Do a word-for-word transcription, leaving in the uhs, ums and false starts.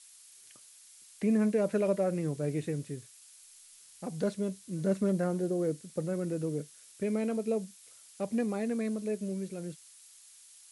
तीन घंटे आपसे लगातार नहीं हो पाएगी सेम चीज़। आप दस मिनट दस मिनट ध्यान दे दोगे, पंद्रह मिनट दे दोगे, फिर मैंने मतलब अपने माइंड में ही मतलब एक मूवी चलानी